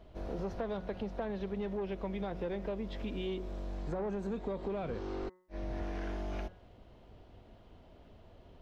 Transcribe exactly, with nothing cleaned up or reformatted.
zostawiam w takim stanie, żeby nie było, że kombinacja, rękawiczki i założę zwykłe okulary.